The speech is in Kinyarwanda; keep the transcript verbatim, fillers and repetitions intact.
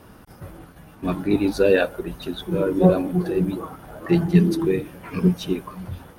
mabwiriza yakurikizwa biramutse bitegetswe n urukiko